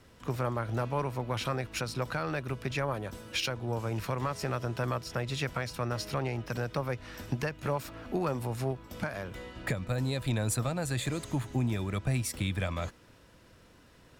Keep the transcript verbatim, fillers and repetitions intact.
w ramach naborów ogłaszanych przez lokalne grupy działania. Szczegółowe informacje na ten temat znajdziecie Państwo na stronie internetowej d prof u m w w kropka p l. Kampania finansowana ze środków Unii Europejskiej w ramach